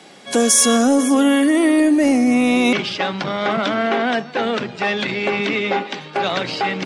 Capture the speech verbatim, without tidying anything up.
तसव्वुर में शमा तो जली रोशन